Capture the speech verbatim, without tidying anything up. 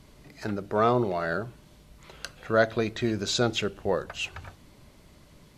and the brown wire directly to the sensor ports.